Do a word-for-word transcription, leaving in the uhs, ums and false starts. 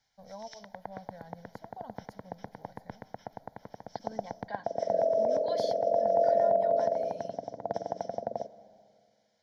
영화 보는 거 좋아하세요? 아니면 친구랑 같이 보는 거 좋아하세요? 저는 약간 그 울고 싶은 그런 영화들